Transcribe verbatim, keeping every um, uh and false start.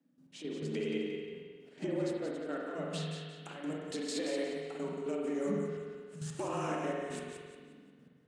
She was dead. He whispered to her corpse, I meant to say I love you. Five.